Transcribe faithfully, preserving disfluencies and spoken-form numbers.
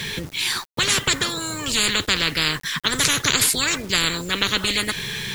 Wala pa daw yelo talaga. Ang nakaka-afford lang na makabila ng